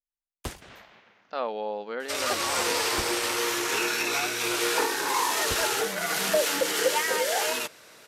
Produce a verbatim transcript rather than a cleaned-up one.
Oh, well, we already got it.